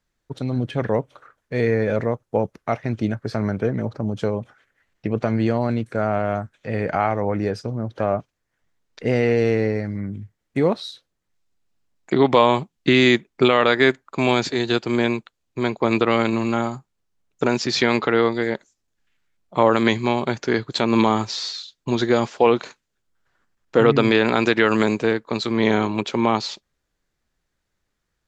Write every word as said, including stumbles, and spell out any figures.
Escuchando mucho rock, eh, rock pop argentino especialmente. Me gusta mucho, tipo Tambiónica, eh, Árbol y eso, me gustaba. Em, ¿y vos? Qué ocupado. Y la verdad que, como decía, yo también me encuentro en una transición. Creo que ahora mismo estoy escuchando más música folk, pero Mm, también anteriormente consumía mucho más